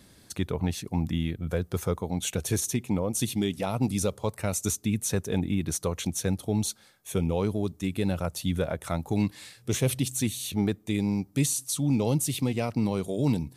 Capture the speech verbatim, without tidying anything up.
Es geht auch nicht um die Weltbevölkerungsstatistik. neunzig Milliarden, dieser Podcast des D Z N E, des Deutschen Zentrums für neurodegenerative Erkrankungen, beschäftigt sich mit den bis zu neunzig Milliarden Neuronen,